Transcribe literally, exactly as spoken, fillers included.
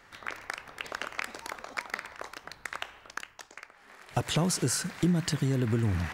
Applaus ist immaterielle Belohnung.